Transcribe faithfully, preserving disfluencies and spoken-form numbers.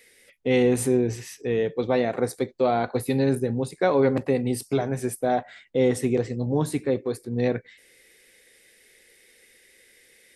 Es, es, eh, pues vaya, respecto a cuestiones de música, obviamente en mis planes está eh, seguir haciendo música y pues tener